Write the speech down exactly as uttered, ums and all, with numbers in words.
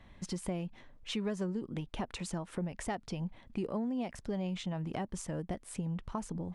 to say, she resolutely kept herself from accepting the only explanation of the episode that seemed possible.